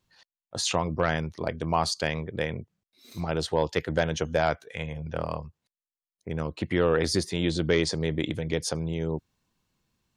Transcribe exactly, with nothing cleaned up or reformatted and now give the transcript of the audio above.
a strong brand like the Mustang, then might as well take advantage of that and, uh, you know, keep your existing user base and maybe even get some new